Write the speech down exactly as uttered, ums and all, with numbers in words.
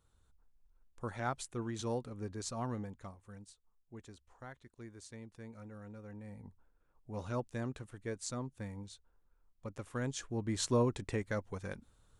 Perhaps the result of the disarmament conference, which is practically the same thing under another name, will help them to forget some things, but the French will be slow to take up with it.